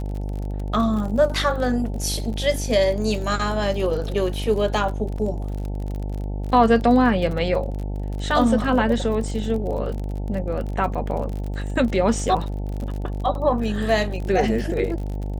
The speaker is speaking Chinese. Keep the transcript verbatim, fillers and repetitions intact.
啊，那他们去之前，你妈妈有有去过大瀑布吗？哦，在东岸也没有。上次他来的时候，其实我那个大宝宝比较小。哦，明白明白。对对对，